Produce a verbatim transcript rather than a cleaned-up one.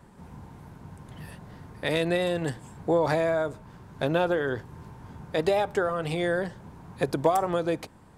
And then we'll have another adapter on here at the bottom of the